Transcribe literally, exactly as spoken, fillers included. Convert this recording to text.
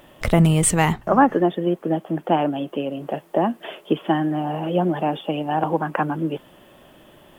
nézve. A változás az épületünk termeit érintette, hiszen január elsejével a Hovankálmán művészeti